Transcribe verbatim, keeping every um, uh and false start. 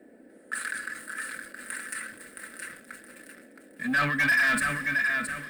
And now we're gonna have, now we're gonna have, now we're